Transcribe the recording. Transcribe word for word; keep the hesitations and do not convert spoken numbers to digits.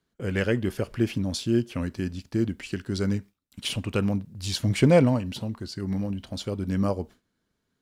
les règles de fair play financier qui ont été édictées depuis quelques années, qui sont totalement dysfonctionnelles. Hein. Il me semble que c'est au moment du transfert de Neymar au